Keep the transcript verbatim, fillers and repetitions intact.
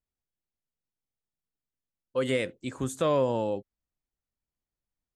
Oye, y justo